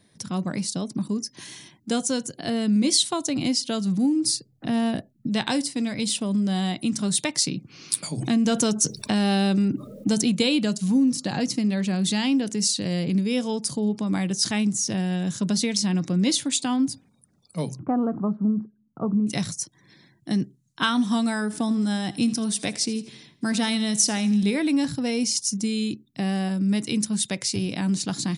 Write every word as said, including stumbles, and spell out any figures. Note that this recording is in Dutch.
betrouwbaar is dat, maar goed. Dat het uh, misvatting is dat Wundt uh, de uitvinder is van uh, introspectie. Oh. En dat dat, um, dat idee dat Wundt de uitvinder zou zijn, dat is uh, in de wereld geholpen, maar dat schijnt uh, gebaseerd te zijn op een misverstand. Oh. Kennelijk was Wundt ook niet echt een aanhanger van uh, introspectie, maar zijn het zijn leerlingen geweest die uh, met introspectie aan de slag zijn